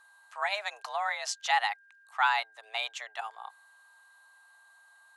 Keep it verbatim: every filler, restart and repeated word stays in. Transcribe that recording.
"Brave and glorious Jeddak," cried the major domo.